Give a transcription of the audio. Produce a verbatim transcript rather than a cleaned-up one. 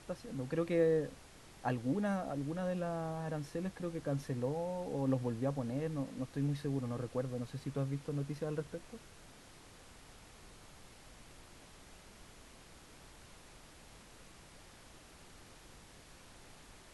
está haciendo. Creo que alguna, alguna de las aranceles creo que canceló o los volvió a poner, no, no estoy muy seguro, no recuerdo, no sé si tú has visto noticias al respecto.